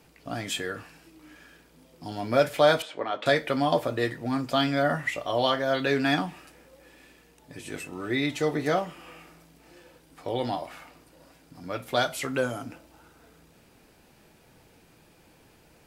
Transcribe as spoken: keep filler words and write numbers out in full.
things here. On my mud flaps, when I taped them off, I did one thing there. So all I got to do now is just reach over here, pull them off. My mud flaps are done.